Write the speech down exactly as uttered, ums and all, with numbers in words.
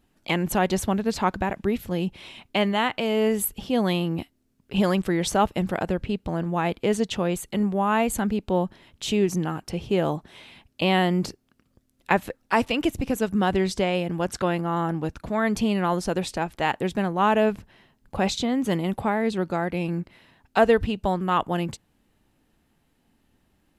And so I just wanted to talk about it briefly. And that is healing, healing for yourself and for other people, and why it is a choice and why some people choose not to heal. And I've, I think it's because of Mother's Day and what's going on with quarantine and all this other stuff that there's been a lot of questions and inquiries regarding other people not wanting to